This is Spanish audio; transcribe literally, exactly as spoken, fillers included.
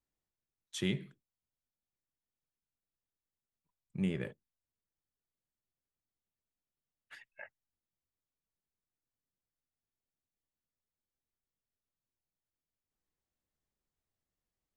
Sí, ni idea.